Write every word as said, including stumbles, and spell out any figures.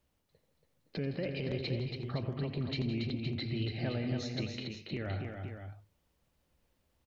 Further editing probably continued into the Hellenistic era.